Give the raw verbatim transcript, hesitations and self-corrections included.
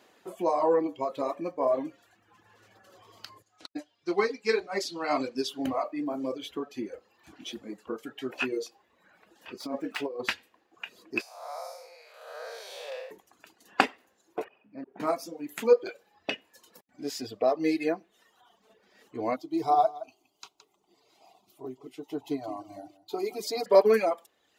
Flour on the top and the bottom. The way to get it nice and rounded, this will not be my mother's tortilla. She made perfect tortillas, but something close. Is and constantly flip it. This is about medium. You want it to be hot before you put your tortilla on there. So you can see it bubbling up.